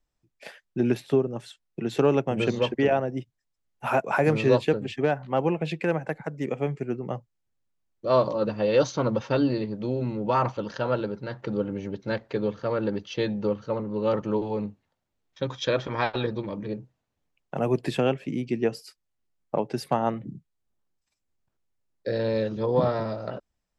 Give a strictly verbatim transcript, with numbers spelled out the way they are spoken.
للستور نفسه. الستور يقول لك ما مش مش بالظبط هبيع كده. انا دي، ح- حاجه مش بالظبط هتتشاف كده. مش هبيعها. ما بقول لك عشان كده محتاج حد يبقى فاهم في الهدوم قوي. اه اه ده حقيقي يا اسطى، انا بفلي الهدوم وبعرف الخامة اللي بتنكد واللي مش بتنكد، والخامة اللي بتشد والخامة اللي بتغير لون، عشان كنت شغال في محل هدوم قبل كده. انا كنت شغال في ايجل يا اسطى، او تسمع عنه. آه اللي هو